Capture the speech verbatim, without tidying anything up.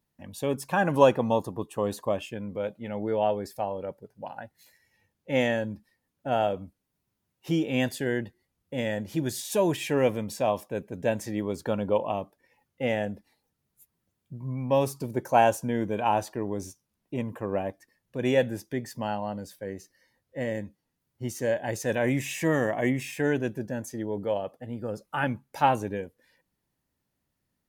So it's kind of like a multiple choice question, but, you know, we'll always follow it up with why. And um, he answered, and he was so sure of himself that the density was going to go up. And most of the class knew that Oscar was incorrect, but he had this big smile on his face. And he said, I said, are you sure? Are you sure that the density will go up? And he goes, I'm positive.